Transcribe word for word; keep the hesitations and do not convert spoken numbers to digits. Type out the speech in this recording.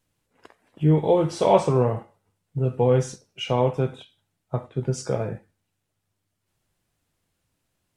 "You old sorcerer!" the boys shouted up to the sky.